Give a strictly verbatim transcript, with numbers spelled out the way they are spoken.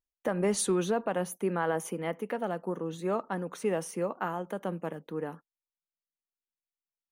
També s'usa per estimar la cinètica de la corrosió en oxidació a alta temperatura.